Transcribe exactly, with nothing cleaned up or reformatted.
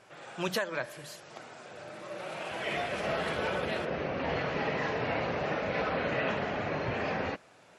Muchas gracias.